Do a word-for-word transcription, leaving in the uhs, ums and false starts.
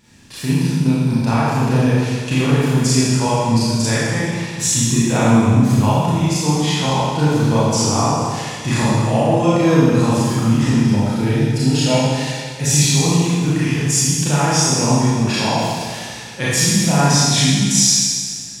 finde, ein Teil von dieser georeferenzierten Karte muss man sagen, es gibt dort auch noch einen Haufen andere historische Karten von der ganzen Welt. Die kann man anschauen und man kann sie vergleichen mit dem aktuellen Zustand. Es ist noch nicht wirklich eine Zeitreise, daran wird man geschafft. Eine Zeitreise in die Schweiz